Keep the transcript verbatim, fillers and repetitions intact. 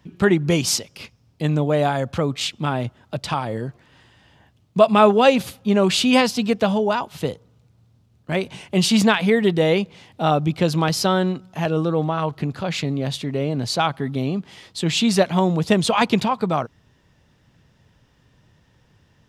pretty basic in the way I approach my attire. But my wife, you know, she has to get the whole outfit, right? And she's not here today uh, because my son had a little mild concussion yesterday in a soccer game. So she's at home with him, so I can talk about it.